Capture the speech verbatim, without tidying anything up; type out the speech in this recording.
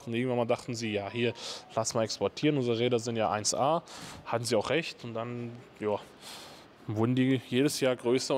Und irgendwann mal dachten sie, ja, hier, lass mal exportieren, unsere Räder sind ja eins A. Hatten sie auch recht. Und dann, ja, wurden die jedes Jahr größer.